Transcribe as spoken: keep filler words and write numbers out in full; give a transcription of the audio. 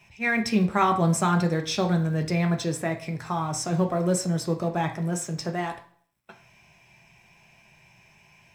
parenting problems onto their children and the damages that can cause. So I hope our listeners will go back and listen to that.